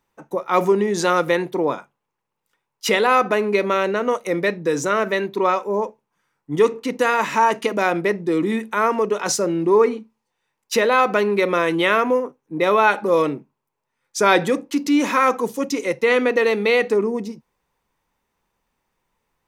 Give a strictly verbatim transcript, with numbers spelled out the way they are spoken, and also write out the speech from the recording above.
ko avenue Jean vingt-trois cela bange ma nano e bedde Jean vingt-trois o njokkita ha keba bedde rue Amadou Assane Ndoye cela bange ma nyamo ndewa don sa jokkiti ha ko foti e temedere meteruji